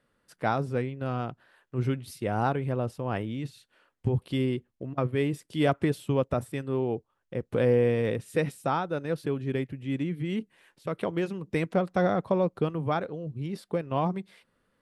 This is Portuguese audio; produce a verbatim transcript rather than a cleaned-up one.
casos aí na, no judiciário em relação a isso, porque uma vez que a pessoa está sendo é, é, cerçada, né, o seu direito de ir e vir, só que ao mesmo tempo ela está colocando vários, um risco enorme